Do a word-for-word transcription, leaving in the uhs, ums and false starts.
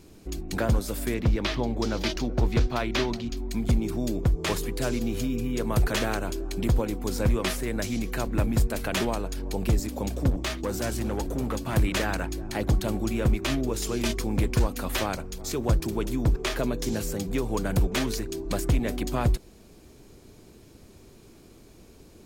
Ngano za feri ya mtongo na vituko vya paidogi. Mjini huu hospitali ni hii hii ya Makadara, ndipo alipozaliwa Msena. Hii ni kabla Mister Kadwala. Pongezi kwa mkuu, wazazi na wakunga pale idara. Haikutangulia miguu, Waswahili tungetoa kafara. Sio watu wa juu kama kina Sanjoho na nduguze, maskini akipata